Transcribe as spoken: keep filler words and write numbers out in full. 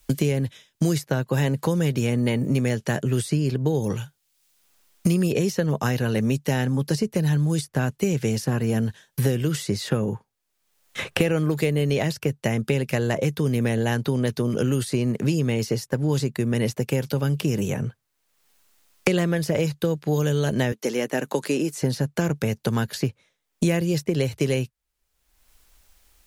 tien, muistaako hän komediennen nimeltä Lucille Ball. Nimi ei sano Airalle mitään, mutta sitten hän muistaa T V-sarjan The Lucy Show. Kerron lukeneeni äskettäin pelkällä etunimellään tunnetun Lucyn viimeisestä vuosikymmenestä kertovan kirjan. Elämänsä ehtoopuolella näyttelijätär koki itsensä tarpeettomaksi, järjesti lehtileikkiä